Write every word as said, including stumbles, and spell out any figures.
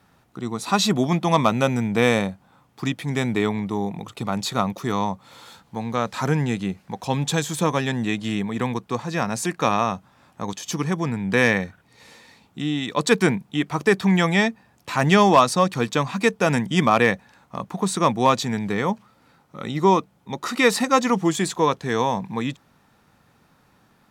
그리고 사십오 분 동안 만났는데 브리핑된 내용도 뭐 그렇게 많지가 않고요. 뭔가 다른 얘기, 뭐 검찰 수사 관련 얘기 뭐 이런 것도 하지 않았을까라고 추측을 해보는데 이 어쨌든 이 박 대통령의 다녀와서 결정하겠다는 이 말에 어, 포커스가 모아지는데요. 어, 이거 뭐 크게 세 가지로 볼 수 있을 것 같아요. 뭐 이